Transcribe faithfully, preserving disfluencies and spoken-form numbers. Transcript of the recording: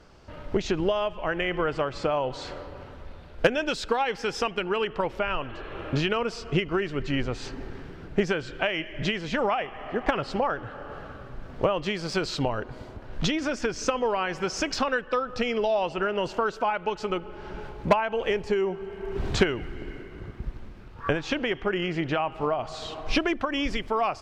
We should love our neighbor as ourselves. And then the scribe says something really profound. Did you notice? He agrees with Jesus. He says, hey, Jesus, you're right. You're kind of smart. Well, Jesus is smart. Jesus has summarized the six hundred thirteen laws that are in those first five books of the Bible into two. And it should be a pretty easy job for us. Should be pretty easy for us.